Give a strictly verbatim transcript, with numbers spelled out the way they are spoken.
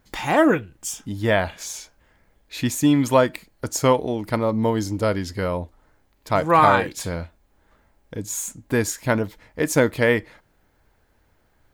parent. Yes. She seems like a total kind of mummies and daddies girl type right. character. It's this kind of, it's okay.